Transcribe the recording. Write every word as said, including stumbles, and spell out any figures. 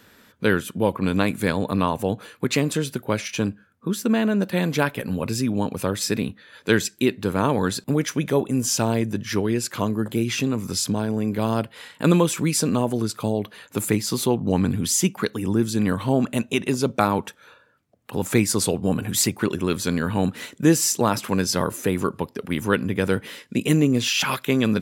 There's Welcome to Night Vale, a novel, which answers the question, who's the man in the tan jacket and what does he want with our city? There's It Devours, in which we go inside the joyous congregation of the Smiling God, and the most recent novel is called The Faceless Old Woman Who Secretly Lives in Your Home, and it is about, well, a faceless old woman who secretly lives in your home. This last one is our favorite book that we've written together. The ending is shocking and the